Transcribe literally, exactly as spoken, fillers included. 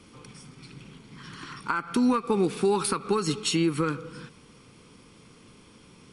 Atua como força positiva